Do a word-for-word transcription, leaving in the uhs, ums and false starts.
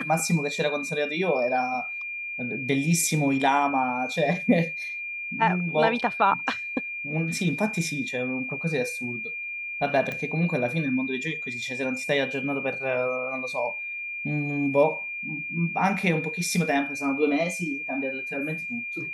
il massimo che c'era quando sono arrivato io era bellissimo i lama, cioè... Eh, una vita fa. Un, sì, infatti sì, cioè un qualcosa di assurdo. Vabbè, perché comunque alla fine il mondo dei giochi è così, cioè se non ti stai aggiornato per, uh, non lo so, un boh, anche un pochissimo tempo, sono due mesi, cambia letteralmente tutto.